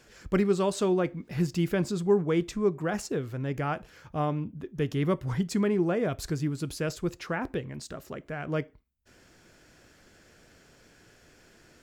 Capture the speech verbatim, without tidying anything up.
But he was also like, his defenses were way too aggressive, and they got, um, they gave up way too many layups because he was obsessed with trapping and stuff like that. Like,